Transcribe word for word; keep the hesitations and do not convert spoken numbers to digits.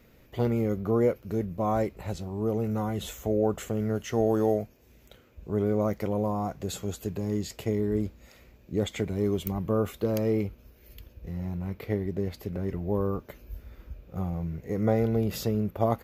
Plenty of grip, good bite. Has a really nice forward finger choil. Really like it a lot. This was today's carry. Yesterday was my birthday, and I carried this today to work. Um, it mainly seen pocket